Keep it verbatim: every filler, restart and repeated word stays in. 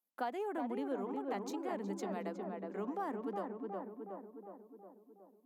கதையோட முடிவு ரொம்ப டச்சிங்கா இருந்துச்சு மேடம். ரொம்ப அற்புதம்.